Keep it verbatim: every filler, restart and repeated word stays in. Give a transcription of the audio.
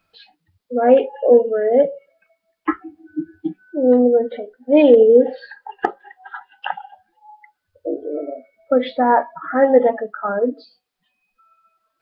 right over it. And then we're going to take these and we're going to push that behind the deck of cards.